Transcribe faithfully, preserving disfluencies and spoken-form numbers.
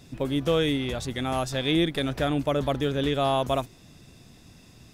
Un poquito y así que nada, seguir, que nos quedan un par de partidos de liga para